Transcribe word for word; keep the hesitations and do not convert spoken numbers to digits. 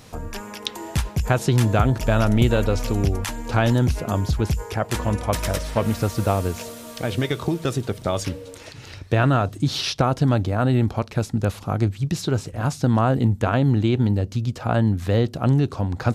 Herzlichen Dank, Bernhard Meder, dass du teilnimmst am Swiss Capricorn Podcast. Freut mich, dass du da bist. Ja, ist mega cool, dass ich da sein darf. Bernhard, ich starte mal gerne den Podcast mit der Frage, wie bist du das erste Mal in deinem Leben in der digitalen Welt angekommen? Kannst